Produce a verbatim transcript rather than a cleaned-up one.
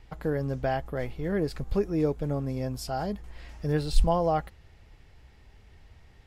locker in the back right here. It is completely open on the inside, and there's a small locker